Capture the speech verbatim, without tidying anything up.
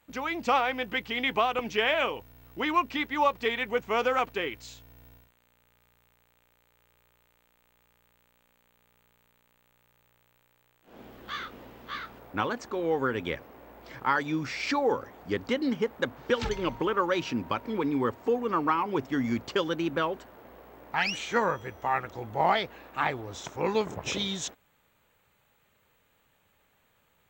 doing time in Bikini Bottom Jail. We will keep you updated with further updates. Now let's go over it again. Are you sure you didn't hit the building obliteration button when you were fooling around with your utility belt? I'm sure of it, Barnacle Boy. I was full of cheese.